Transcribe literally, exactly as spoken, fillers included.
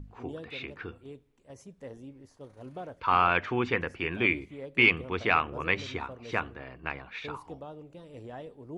苦的时刻。它出现的频率并不像我们想象的那样少。